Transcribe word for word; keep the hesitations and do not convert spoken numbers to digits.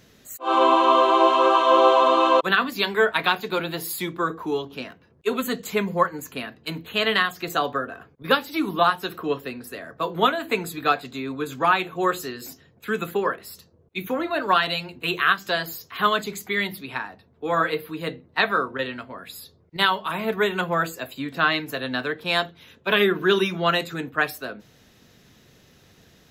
When I was younger, I got to go to this super cool camp. It was a Tim Hortons camp in Kananaskis, Alberta. We got to do lots of cool things there, but one of the things we got to do was ride horses through the forest. Before we went riding, they asked us how much experience we had, or if we had ever ridden a horse. Now, I had ridden a horse a few times at another camp, but I really wanted to impress them.